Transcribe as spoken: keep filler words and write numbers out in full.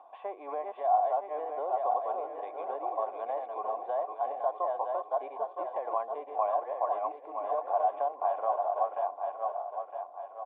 असे इव्हेंट जे आसात ते दर कंपनीन रेग्युलरी ऑर्गनायज करूंक जाय आनी ताचो फकत एकच डिसएडवांटेज म्हळ्यार थोडे दीस तूं तुज्या घराच्यान भायर रावता.